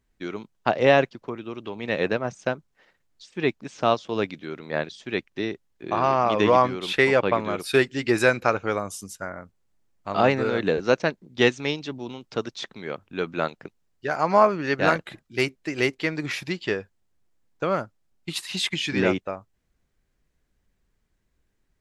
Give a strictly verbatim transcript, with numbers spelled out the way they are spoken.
diyorum. Ha, eğer ki koridoru domine edemezsem sürekli sağa sola gidiyorum. Yani sürekli e, Aa, mide Ron gidiyorum, şey topa yapanlar, gidiyorum. sürekli gezen tayfadansın sen. Aynen Anladım. öyle. Zaten gezmeyince bunun tadı çıkmıyor LeBlanc'ın. Ya ama abi Yani LeBlanc late, late game'de güçlü değil ki. Değil mi? Hiç hiç güçlü değil late hatta.